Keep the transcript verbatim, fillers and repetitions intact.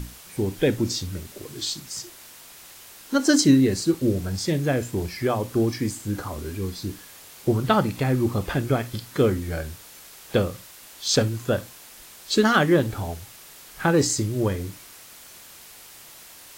所对不起美国的事情。那这其实也是我们现在所需要多去思考的，就是我们到底该如何判断一个人的身份，是他的认同，他的行为，